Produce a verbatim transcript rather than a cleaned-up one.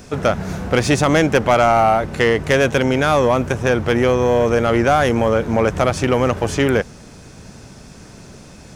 Precisamente para que quede terminado antes del periodo de Navidad y molestar así lo menos posible.